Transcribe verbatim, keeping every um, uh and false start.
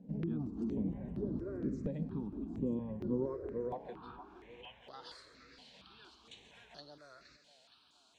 It's the ankle, the, the, rock, the rocket. Wow. I'm gonna